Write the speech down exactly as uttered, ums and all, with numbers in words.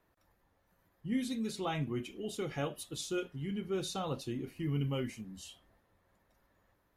Using this language also helps assert the universality of human emotions.